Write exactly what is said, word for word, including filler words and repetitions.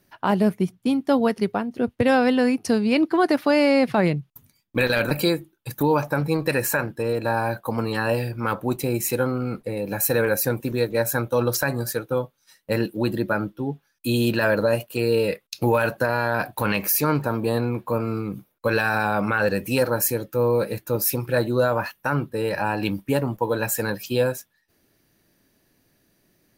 a los distintos Huetlipantro. Espero haberlo dicho bien. ¿Cómo te fue, Fabián? Mira, la verdad es que estuvo bastante interesante. Las comunidades mapuches hicieron eh, la celebración típica que hacen todos los años, ¿cierto? El Huitripantú. Y la verdad es que hubo harta conexión también con, con la madre tierra, ¿cierto? Esto siempre ayuda bastante a limpiar un poco las energías.